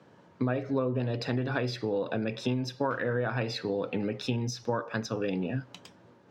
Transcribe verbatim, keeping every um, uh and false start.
Mike Logan attended high school at McKeesport Area High School in McKeesport, Pennsylvania.